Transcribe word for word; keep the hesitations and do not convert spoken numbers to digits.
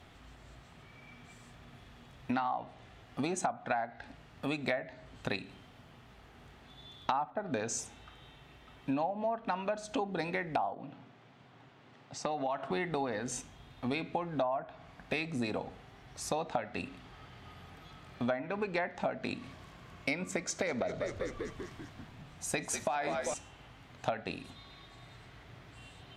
Now we subtract, we get three. After this, no more numbers to bring it down. So what we do is, we put dot, take zero. So thirty. When do we get thirty? In six table. six fives, thirty.